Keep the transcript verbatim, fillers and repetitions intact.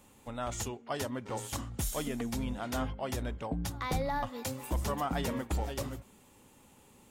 When I saw I am a dog, oh yeah, the win and now I am a dog. I love it. From I am a call.